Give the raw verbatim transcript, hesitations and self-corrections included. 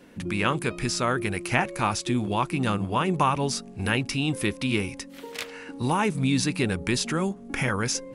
Bianca Pisarg in a cat costume walking on wine bottles, nineteen fifty-eight. Live music in a bistro, Paris,